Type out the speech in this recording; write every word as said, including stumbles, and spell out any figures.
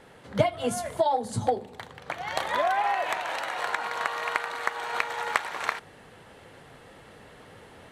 That is false hope.